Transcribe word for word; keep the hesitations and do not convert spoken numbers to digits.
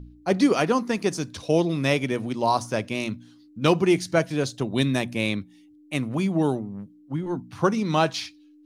I do. I don't think it's a total negative we lost that game. Nobody expected us to win that game, and we were we were pretty much